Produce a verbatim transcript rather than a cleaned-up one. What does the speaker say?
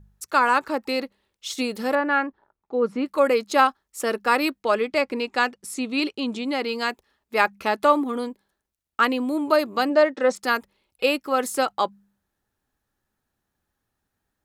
काळा खातीर श्रीधरनान कोझीकोडेच्या सरकारी पॉलिटेक्निकांत सिव्हिल इंजिनियरिंगांत व्याख्यातो म्हणून आनी मुंबय बंदर ट्रस्टांत एक वर्स